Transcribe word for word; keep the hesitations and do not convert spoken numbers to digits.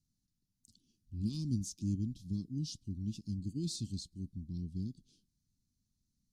Namensgebend war ursprünglich ein größeres Brückenbauwerk